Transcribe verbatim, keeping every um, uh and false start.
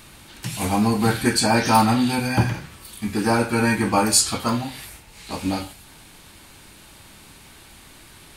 और हम लोग बैठ के चाय का आनंद ले रहे हैं, इंतजार कर रहे हैं कि बारिश खत्म हो तो अपना